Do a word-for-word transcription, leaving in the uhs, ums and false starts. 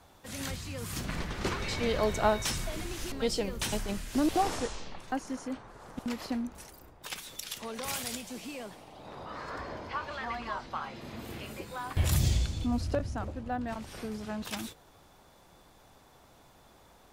She ults out. Reach him, I think. No, no, ah, si, si. Reach him. Hold on, I need to heal. Mon stuff, c'est un peu de la merde, close range.